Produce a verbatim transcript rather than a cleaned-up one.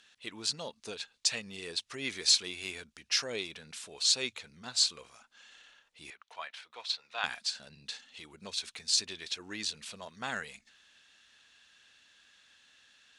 It was not that ten years previously he had betrayed and forsaken Maslova. He had quite forgotten that, and he would not have considered it a reason for not marrying.